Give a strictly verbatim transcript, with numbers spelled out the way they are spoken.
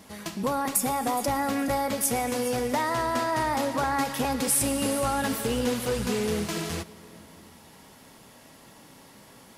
What have I done that you tell me a lie? Why can't you see what I'm feeling for you?